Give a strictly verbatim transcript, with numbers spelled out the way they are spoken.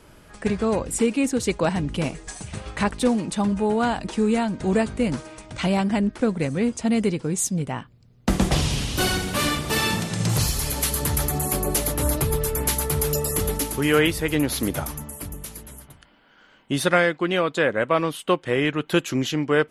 그리고 세계 소식과 함께 각종 정보와 교양, 오락 등 다양한 프로그램을 전해드리고 있습니다. 브이오에이 세계뉴스입니다. 이스라엘군이 어제 레바논 수도 베이루트 중심부에